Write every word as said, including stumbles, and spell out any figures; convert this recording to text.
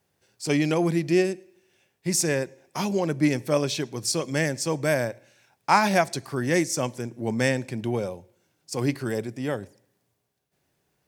So you know what he did? He said, I want to be in fellowship with man so bad, I have to create something where man can dwell. So he created the earth.